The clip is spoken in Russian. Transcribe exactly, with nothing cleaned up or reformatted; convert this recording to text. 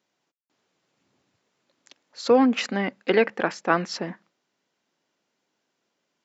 солнечная электростанция